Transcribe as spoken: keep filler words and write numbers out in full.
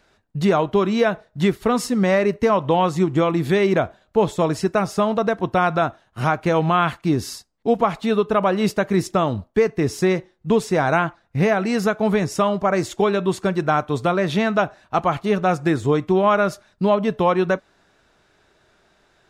de autoria de Francimere Teodósio de Oliveira, por solicitação da deputada Raquel Marques. O Partido Trabalhista Cristão, P T C, do Ceará, realiza a convenção para a escolha dos candidatos da legenda a partir das dezoito horas no auditório da